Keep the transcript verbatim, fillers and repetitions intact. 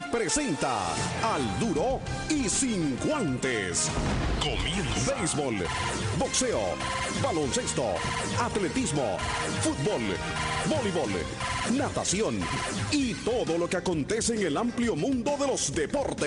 Presenta Al Duro y Sin Guantes. Comienza. Béisbol, boxeo, baloncesto, atletismo, fútbol, voleibol, natación y todo lo que acontece en el amplio mundo de los deportes.